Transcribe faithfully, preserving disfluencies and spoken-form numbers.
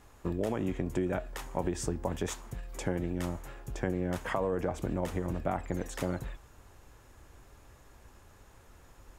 warmer. You can do that obviously by just turning a, turning a color adjustment knob here on the back, and it's going to